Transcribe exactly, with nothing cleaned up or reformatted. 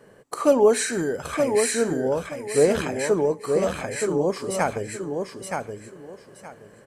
科罗氏海狮螺为海狮螺科海狮螺属下的一个种。